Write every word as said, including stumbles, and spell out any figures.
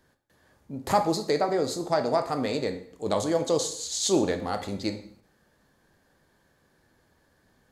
它不是跌到六十四块的话，它每一年我老是用这四五年把它平均。